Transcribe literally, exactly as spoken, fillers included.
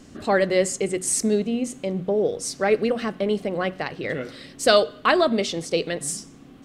part of this is it's smoothies in bowls, right? We don't have anything like that here. Right. So I love mission statements.